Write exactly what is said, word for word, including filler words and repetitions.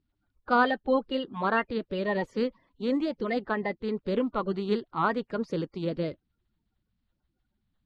காலப்போக்கில் மராட்டிய பேரரசு இந்திய துணைக்கண்டத்தின் பெரும்பகுதியில் ஆதிக்கம் செலுத்தியது.